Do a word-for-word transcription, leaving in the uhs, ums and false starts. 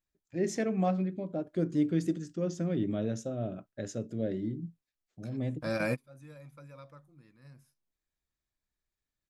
Esse era o máximo de contato que eu tinha com esse tipo de situação aí, mas essa, essa tua aí, realmente. É, a gente fazia, a gente fazia lá para comer, né?